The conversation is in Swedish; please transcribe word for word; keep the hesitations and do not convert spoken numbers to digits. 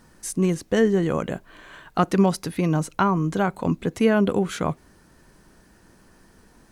Nils Beyer gör det, att det måste finnas andra kompletterande orsaker.